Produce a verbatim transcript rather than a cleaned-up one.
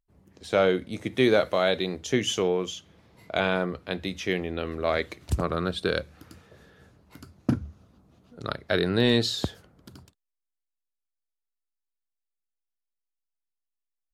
So you could do that by adding two saws um, and detuning them like, hold on, let's do it. Like adding this.